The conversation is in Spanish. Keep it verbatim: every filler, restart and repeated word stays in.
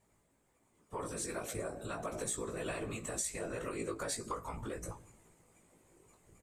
Por desgracia, la parte sur de la ermita se ha derruido casi por completo.